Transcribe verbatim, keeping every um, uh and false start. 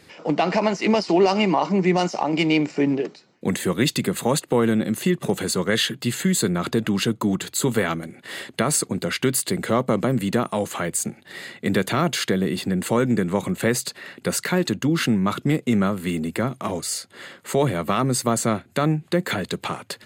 Und dann kann man es immer so lange machen, wie man es angenehm findet. Und für richtige Frostbeulen empfiehlt Professor Resch, die Füße nach der Dusche gut zu wärmen. Das unterstützt den Körper beim Wiederaufheizen. In der Tat stelle ich in den folgenden Wochen fest, das kalte Duschen macht mir immer weniger aus. Vorher warmes Wasser, dann der kalte Part.